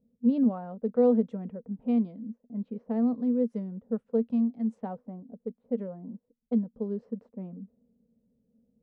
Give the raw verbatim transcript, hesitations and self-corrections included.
Meanwhile, the girl had joined her companions, and she silently resumed her flicking and sousing of the chitterlings in the pellucid stream.